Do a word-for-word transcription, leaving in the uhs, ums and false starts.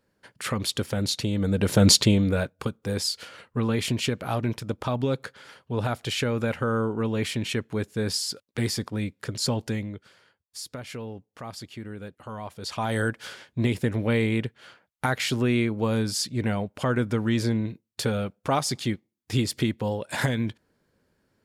Trump's defense team and the defense team that put this relationship out into the public will have to show that her relationship with this basically consulting special prosecutor that her office hired, Nathan Wade, actually was, you know, part of the reason to prosecute these people. And